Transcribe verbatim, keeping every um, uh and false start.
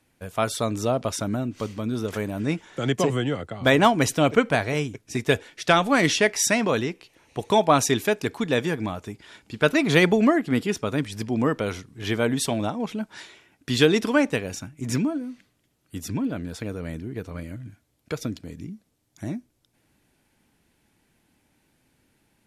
faire soixante-dix heures par semaine, pas de bonus de fin d'année. T'en es pas revenu encore. Ben non, mais c'est un peu pareil. C'est que je t'envoie un chèque symbolique pour compenser le fait que le coût de la vie a augmenté. Puis Patrick, j'ai un boomer qui m'écrit ce matin, puis je dis boomer parce que j'évalue son âge, là. Puis je l'ai trouvé intéressant. Il dit, moi, là, il dit, moi, là, en dix-neuf cent quatre-vingt-deux, quatre-vingt-un, là, personne qui m'a dit, hein?